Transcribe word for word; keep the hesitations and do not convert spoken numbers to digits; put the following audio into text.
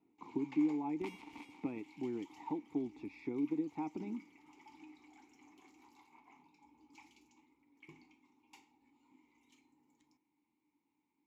could be elided, but where it's helpful to show that it's happening.